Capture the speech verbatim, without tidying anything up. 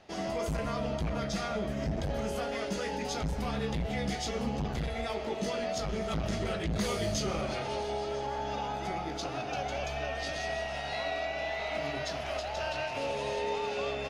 Ko se navuku na čaru, ubrzani atletičar, spaljeni kemičar, utopljeni alkoholičar i naprigani kroničar. Kroničar. Kroničar.